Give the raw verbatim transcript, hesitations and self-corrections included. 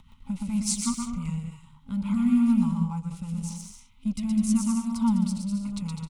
Her face struck Pierre, and hurrying along by the fence, he turned several times to look at her.